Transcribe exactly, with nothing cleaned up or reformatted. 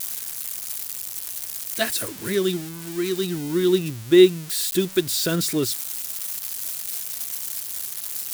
That's a really, really, really big, stupid, senseless